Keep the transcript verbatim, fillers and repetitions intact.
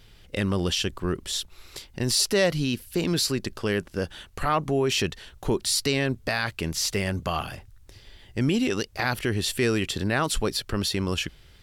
and militia groups. Instead, he famously declared that the Proud Boys should, quote, stand back and stand by. Immediately after his failure to denounce white supremacy and militia